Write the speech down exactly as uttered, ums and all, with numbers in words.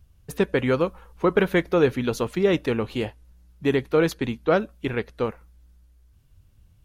En este período fue prefecto de Filosofía y Teología, director espiritual y rector.